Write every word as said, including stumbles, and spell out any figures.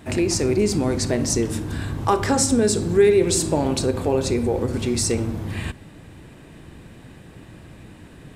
So it is more expensive. Our customers really respond to the quality of what we're producing.